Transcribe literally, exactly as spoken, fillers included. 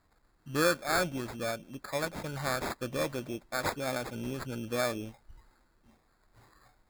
Bird argues that the collection has pedagogic as well as amusement value.